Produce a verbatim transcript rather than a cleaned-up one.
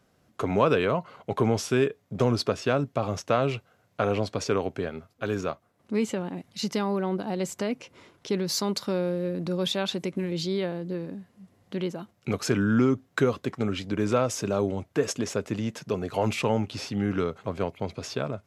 comme moi d'ailleurs, ont commencé dans le spatial par un stage à l'Agence spatiale européenne, à l'E S A. Oui, c'est vrai. J'étais en Hollande, à l'ESTEC, qui est le centre de recherche et technologie de, de l'E S A. Donc c'est le cœur technologique de l'E S A, c'est là où on teste les satellites dans des grandes chambres qui simulent l'environnement spatial.